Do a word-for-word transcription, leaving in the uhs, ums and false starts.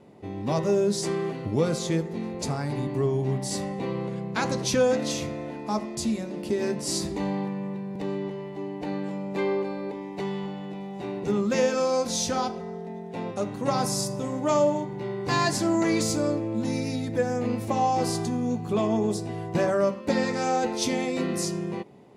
Mothers worship tiny broods at the church of tea and kids. The little shop across the road has recently been forced to close. There are bigger chains